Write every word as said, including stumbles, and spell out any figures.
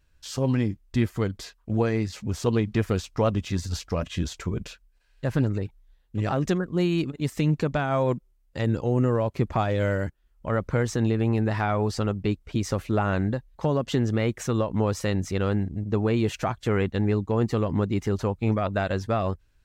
so many different ways with so many different strategies and strategies to it. Definitely. Yeah. Ultimately, when you think about an owner-occupier or a person living in the house on a big piece of land, call options makes a lot more sense, you know, and the way you structure it, and we'll go into a lot more detail talking about that as well.